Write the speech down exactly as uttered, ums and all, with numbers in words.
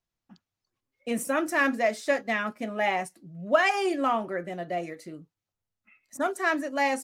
And sometimes that shutdown can last way longer than a day or two. Sometimes it lasts